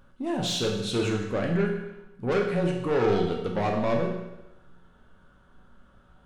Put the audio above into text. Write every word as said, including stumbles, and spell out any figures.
Yes, said the scissors grinder. The work has gold at the bottom of it.